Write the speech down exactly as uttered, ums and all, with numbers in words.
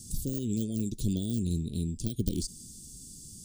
for, you know, wanting to come on and, and talk about yourself.